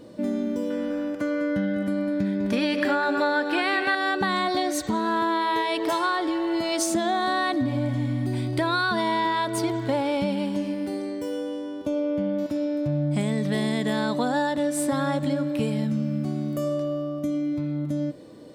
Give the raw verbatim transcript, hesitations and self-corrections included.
Det kommer gennem alle spræk og lysene, der er tilbage. Alt hvad der rørte sig blev gemt.